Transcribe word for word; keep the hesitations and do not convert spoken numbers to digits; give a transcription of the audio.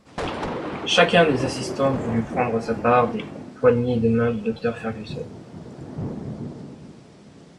Chacun des assistants voulut prendre sa part des poignées de main du docteur Fergusson.